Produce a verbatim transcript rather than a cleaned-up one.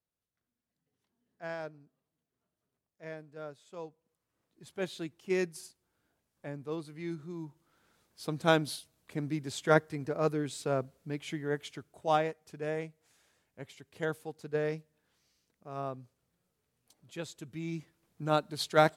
And, and uh, so, especially kids and those of you who sometimes can be distracting to others, uh, make sure you're extra quiet today, extra careful today, um, just to be not distracted.